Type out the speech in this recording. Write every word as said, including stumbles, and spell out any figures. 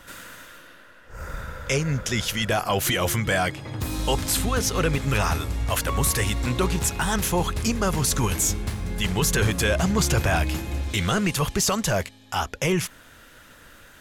Endlich wieder auf auf den Berg. Ob zu Fuß oder mit dem Radl. Auf der Musterhütte, da gibt's einfach immer was Gutes. Die Musterhütte am Musterberg. Immer Mittwoch bis Sonntag ab elf.